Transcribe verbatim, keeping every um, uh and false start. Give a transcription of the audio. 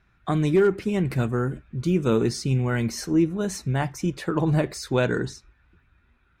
On the European cover, Devo is seen wearing sleeveless maxi turtleneck sweaters.